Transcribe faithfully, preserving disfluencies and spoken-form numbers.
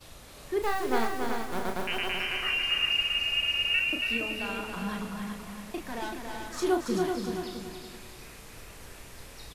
普段は気温があまりないから白くなる。